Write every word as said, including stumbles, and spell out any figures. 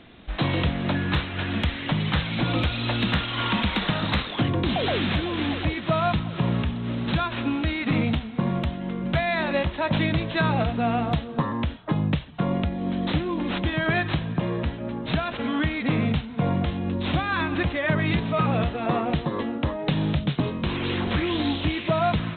Touching each other, two spirits just reading, trying to carry it further.